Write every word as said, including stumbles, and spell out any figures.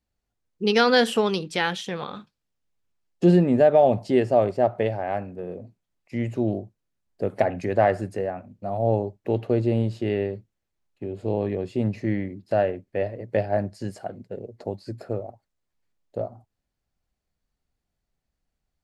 你刚刚在说你家是吗？就是你再帮我介绍一下北海岸的居住的感觉大概是这样，然后多推荐一些，比如说有兴趣在北海北海岸自产的投资客啊，对啊。